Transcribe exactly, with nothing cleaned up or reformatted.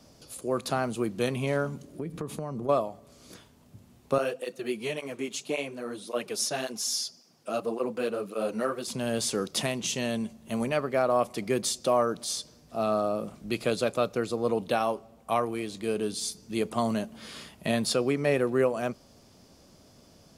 The four times we've been here, we've performed well. But at the beginning of each game, there was like a sense of a little bit of uh, nervousness or tension, and we never got off to good starts uh, because I thought there's a little doubt, are we as good as the opponent? And so we made a real emphasis